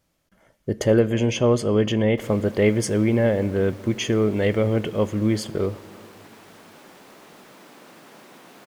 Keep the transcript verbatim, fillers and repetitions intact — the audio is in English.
The television shows originate from the Davis Arena in the Buchel neighborhood of Louisville.